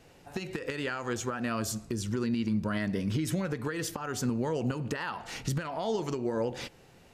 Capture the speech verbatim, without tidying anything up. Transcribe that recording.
I think that Eddie Alvarez right now is, is really needing branding. He's one of the greatest fighters in the world, no doubt. He's been all over the world.